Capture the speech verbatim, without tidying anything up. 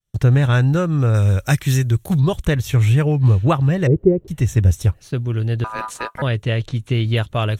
Mère, un homme euh, accusé de coup mortel sur Jérôme Warmel a été acquitté, Sébastien. Ce boulonnet de fête a été acquitté hier par la